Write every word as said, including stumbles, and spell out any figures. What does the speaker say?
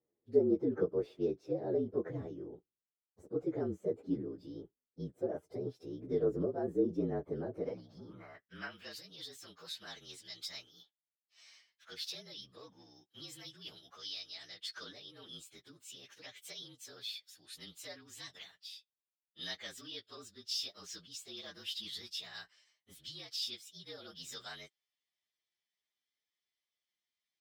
że nie tylko po świecie, ale i po kraju. Spotykam setki ludzi i coraz częściej, gdy rozmowa zejdzie na tematy religijne, mam wrażenie, że są koszmarnie zmęczeni. W Kościele i Bogu nie znajdują ukojenia, lecz kolejną instytucję, która chce im coś w słusznym celu zabrać. Nakazuje pozbyć się osobistej radości życia, zbijać się w zideologizowany